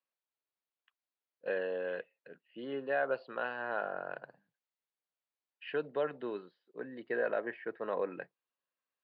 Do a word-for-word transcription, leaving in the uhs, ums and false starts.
آآ في لعبة اسمها shot برضه قُل لي كده ألعاب الshot وأنا أقول لك.